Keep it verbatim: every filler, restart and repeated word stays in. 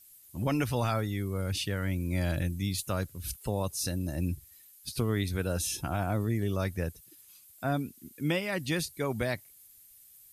Wonderful how you are sharing uh, these type of thoughts and, and stories with us. I, I really like that. Um, may I just go back